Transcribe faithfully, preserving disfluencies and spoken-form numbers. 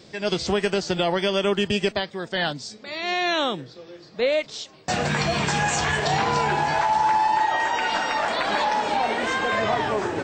Another swig of this, and uh, we're going to let O D B get back to her fans. Bam! Bitch!